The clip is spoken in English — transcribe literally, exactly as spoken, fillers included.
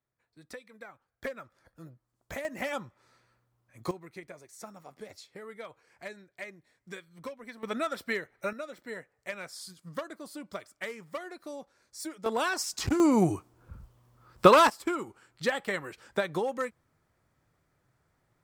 So take him down, pin him, and pin him. And Goldberg kicked out. I was like, son of a bitch. Here we go. And and the Goldberg hits him with another spear, and another spear, and a s- vertical suplex. A vertical su- The last two, the last two jackhammers that Goldberg